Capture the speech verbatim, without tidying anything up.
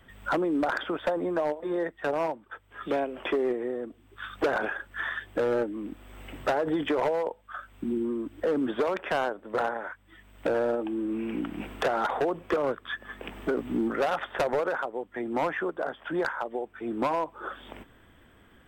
همین مخصوصا این آقای ترامپ بله. که در بعضی جاها امضا کرد و تعهد داد، رفت سوار هواپیما شد، از توی هواپیما